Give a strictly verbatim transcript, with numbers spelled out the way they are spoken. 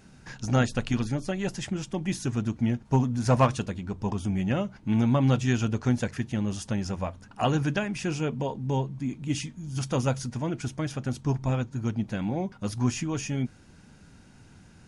znaleźć takie rozwiązania. Jesteśmy zresztą bliscy według mnie zawarcia takiego porozumienia. Mam nadzieję, że do końca kwietnia ono zostanie zawarte. Ale wydaje mi się, że bo, bo jeśli został zaakceptowany przez Państwa ten spór parę tygodni temu, a zgłosiło się